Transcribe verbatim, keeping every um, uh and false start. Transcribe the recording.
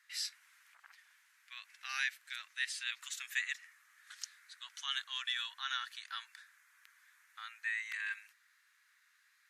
But I've got this uh, custom fitted. It's got Planet Audio Anarchy amp and a um,